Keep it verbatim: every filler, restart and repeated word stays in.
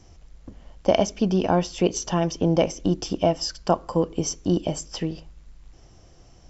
the S P D R Straits Times Index E T F stock code is E S three